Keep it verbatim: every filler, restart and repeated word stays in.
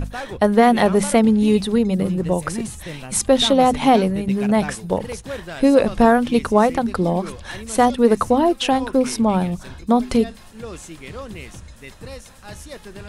and then at the semi-nude women in the boxes, especially at Helen in the next box, who, apparently quite unclothed, sat with a quiet, tranquil smile, not taking